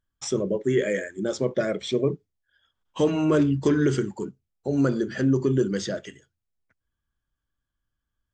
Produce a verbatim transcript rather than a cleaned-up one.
محصلة بطيئة، يعني ناس ما بتعرف شغل، هم الكل في الكل، هم اللي بيحلوا كل المشاكل يعني.